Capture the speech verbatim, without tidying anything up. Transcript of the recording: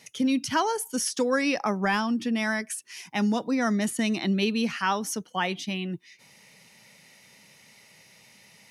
Can you tell us the story around generics and what we are missing and maybe how supply chain